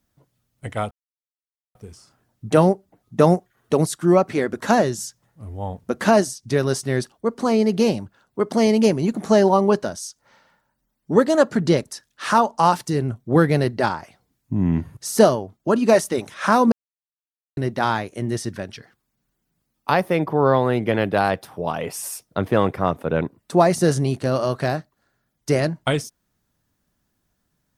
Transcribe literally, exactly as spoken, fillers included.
I got this. Don't, don't, don't screw up here because I won't. Because, dear listeners, we're playing a game. We're playing a game, and you can play along with us. We're going to predict how often we're going to die. Hmm. So, what do you guys think? How many are going to die in this adventure? I think we're only going to die twice. I'm feeling confident. Twice, says Nico. Okay. Dan? I,